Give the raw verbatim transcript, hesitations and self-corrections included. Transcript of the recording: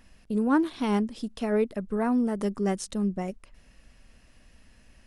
In one hand he carried a brown leather Gladstone bag.